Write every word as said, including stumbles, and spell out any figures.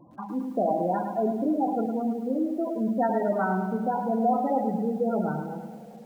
Aquistoria è il primo approfondimento in chiave romantica dell'opera di Giulio Romano.